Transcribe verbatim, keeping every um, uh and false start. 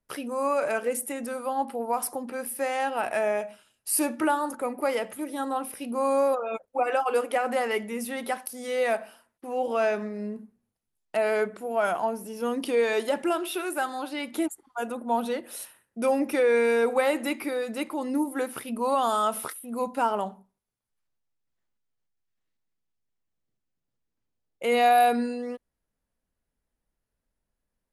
frigo, euh, rester devant pour voir ce qu'on peut faire, euh, se plaindre comme quoi il n'y a plus rien dans le frigo, euh, ou alors le regarder avec des yeux écarquillés euh, pour, euh, euh, pour, euh, en se disant qu'il y a plein de choses à manger, qu'est-ce qu'on va donc manger? Donc, euh, ouais, dès que, dès qu'on ouvre le frigo, un frigo parlant. Et, euh,